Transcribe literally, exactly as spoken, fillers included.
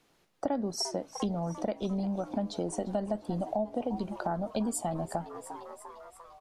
Tradusse inoltre in lingua francese dal latino opere di Lucano e di Seneca.